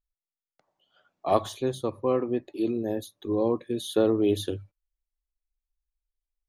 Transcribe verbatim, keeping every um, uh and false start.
Oxley suffered with illness throughout his service.